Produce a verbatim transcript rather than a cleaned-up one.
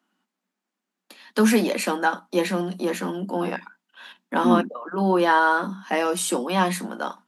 都是野生的，野生野生公园儿，然后嗯。有鹿呀，还有熊呀什么的。